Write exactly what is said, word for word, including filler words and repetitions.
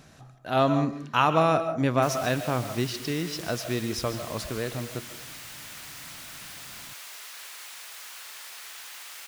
Ähm, aber mir war es einfach wichtig, als wir die Songs ausgewählt haben, für